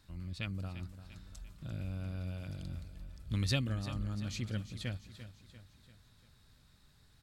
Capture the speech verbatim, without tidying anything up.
non mi sembra eh, non mi sembra una, una cifra, cioè,